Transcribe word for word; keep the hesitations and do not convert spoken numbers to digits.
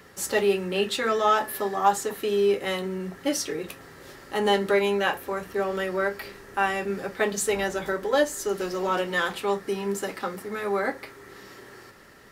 Studying nature a lot, philosophy, and history. And then bringing that forth through all my work. I'm apprenticing as a herbalist, so there's a lot of natural themes that come through my work.